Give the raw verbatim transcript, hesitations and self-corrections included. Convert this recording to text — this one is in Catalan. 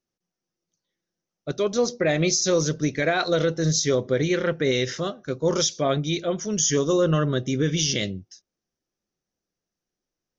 A tots els premis se'ls aplicarà la retenció per I R P F que correspongui en funció de la normativa vigent.